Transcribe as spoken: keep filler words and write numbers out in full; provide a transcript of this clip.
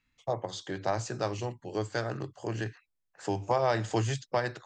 Ah, parce que tu as assez d'argent pour refaire un autre projet. Faut pas, il faut juste pas être